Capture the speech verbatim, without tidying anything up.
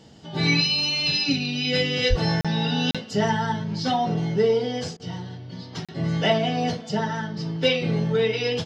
Be it good times or the best times, bad times fade away.